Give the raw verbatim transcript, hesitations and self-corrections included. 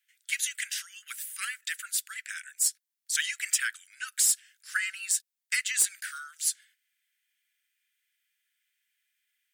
gives you control with five different spray patterns, so you can tackle nooks, crannies, edges, and curves.